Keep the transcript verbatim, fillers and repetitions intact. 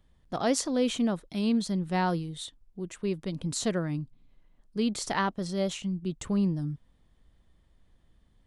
The isolation of aims and values, which we've been considering, leads to opposition between them.